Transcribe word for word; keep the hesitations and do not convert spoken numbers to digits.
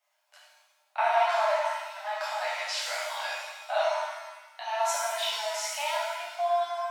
I'm iconic. I'm iconic Instagram live. Oh, and I also know that she likes scam people.